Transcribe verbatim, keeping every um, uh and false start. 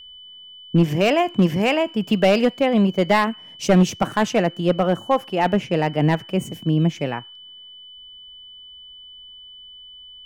נבהלת, נבהלת, היא תיבהל יותר אם היא תדע שהמשפחה שלה תהיה ברחוב, כי אבא שלה גנב כסף מאמא שלה.